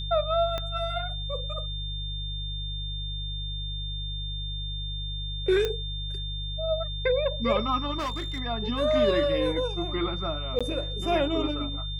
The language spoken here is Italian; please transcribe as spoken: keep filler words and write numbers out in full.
No, no, no, no, perché piangi? Non credere che con quella Sara. Sara, Sara non, non è quella Sara.